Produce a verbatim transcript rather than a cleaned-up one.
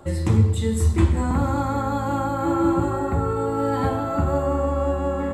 We've just begun.